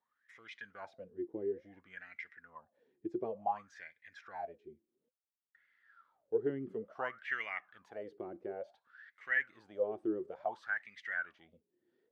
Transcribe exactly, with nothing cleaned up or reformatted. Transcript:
first investment requires you to be an entrepreneur. It's about mindset and strategy. We're hearing from Craig Churlock in today's podcast. Craig is the author of The House Hacking Strategy.